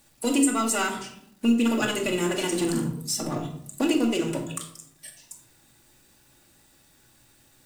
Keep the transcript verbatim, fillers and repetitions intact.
konting sabaw sa, yung pinakuluan natin kanina, lagyan natin siya ng sabaw. Konting-konti lang po.